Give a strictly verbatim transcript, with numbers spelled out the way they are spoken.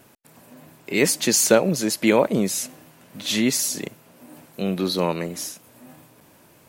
Estes são os espiões? Disse um dos homens.